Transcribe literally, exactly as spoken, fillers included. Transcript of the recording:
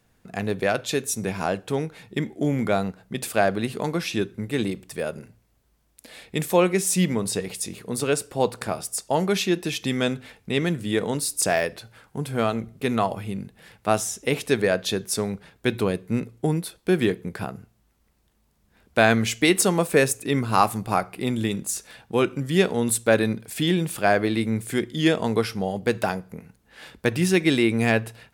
eine wertschätzende Haltung im Umgang mit freiwillig Engagierten gelebt werden. In Folge siebenundsechzig unseres Podcasts Engagierte Stimmen nehmen wir uns Zeit und hören genau hin, was echte Wertschätzung bedeuten und bewirken kann. Beim Spätsommerfest im Hafenpark in Linz wollten wir uns bei den vielen Freiwilligen für ihr Engagement bedanken. Bei dieser Gelegenheit